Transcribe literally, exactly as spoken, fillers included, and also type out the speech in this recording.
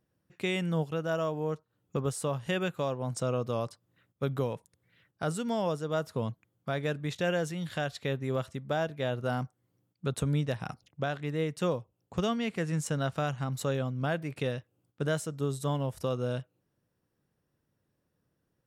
که نقره در آورد و به صاحب کاروانسرا داد و گفت از او مواظبت کن و اگر بیشتر از این خرج کردی وقتی برگردم به تو میدهم. بقیده تو کدام یک از این سه نفر همسایه آن مردی که به دست دزدان افتاده